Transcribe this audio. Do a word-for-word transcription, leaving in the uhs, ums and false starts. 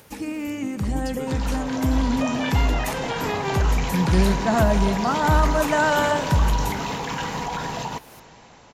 मामला